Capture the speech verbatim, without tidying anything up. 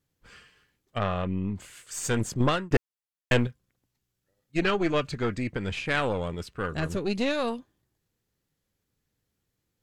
um, since Monday. And, you know, we love to go deep in the shallow on this program. That's what we do.